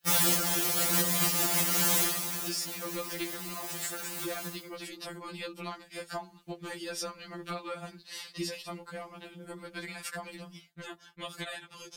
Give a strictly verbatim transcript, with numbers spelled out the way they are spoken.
Die wordt gewoon heel belangrijk kan op mijn gsm nummer bellen en die zegt dan ook ja, maar met een F kan ik dat niet. Ja, mag geen ene